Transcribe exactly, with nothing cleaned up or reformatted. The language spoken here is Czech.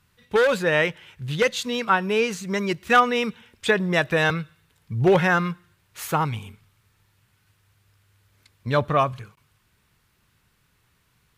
pouze věčným a nezměnitelným předmětem, Bohem samým. Měl pravdu.